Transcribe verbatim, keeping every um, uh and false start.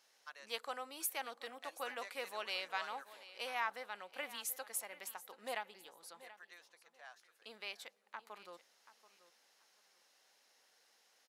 Gli economisti hanno ottenuto quello che volevano e avevano previsto che sarebbe stato meraviglioso. Invece ha prodotto